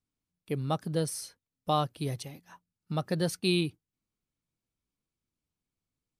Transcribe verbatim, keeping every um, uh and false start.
کہ مقدس پاک کیا جائے گا۔ مقدس کی